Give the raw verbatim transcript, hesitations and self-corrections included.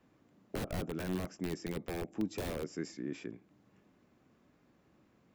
What are the landmarks near Singapore Foochow Association?